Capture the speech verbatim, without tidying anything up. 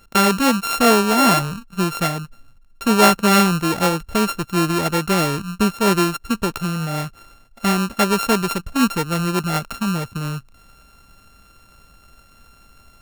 I did so long, he said, to walk round the old place with you the other day, before these people came there, and I was so disappointed when you would not come with me.